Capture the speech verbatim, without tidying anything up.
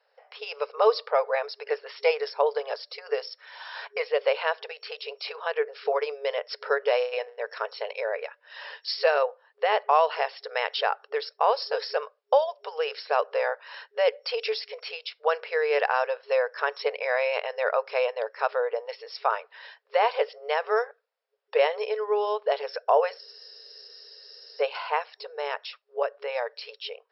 peeve of most programs, because the state is holding us to this, is that they have to be teaching two hundred forty minutes per day in their content area. So that all has to match up. There's also some old beliefs out there that teachers can teach one period out of their content area and they're okay and they're covered and this is fine. That has never been in rule. That has always, they have to match what they are teaching.